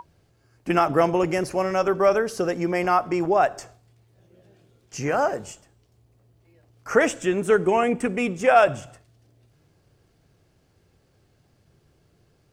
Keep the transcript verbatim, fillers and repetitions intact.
Do not grumble against one another, brothers, so that you may not be what? Judged. Christians are going to be judged.